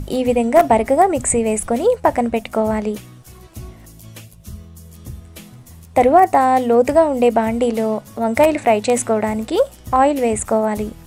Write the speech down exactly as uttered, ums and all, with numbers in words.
ఈ విధంగా బరకగా మిక్సీ వేసుకొని పక్కన పెట్టుకోవాలి. తరువాత లోతుగా ఉండే బాండీలో వంకాయలు ఫ్రై చేసుకోవడానికి ఆయిల్ వేసుకోవాలి.